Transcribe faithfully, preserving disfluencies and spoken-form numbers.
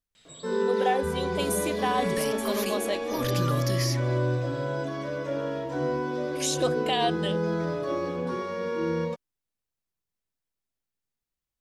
No Brasil tem cidades que você não consegue. Chocada.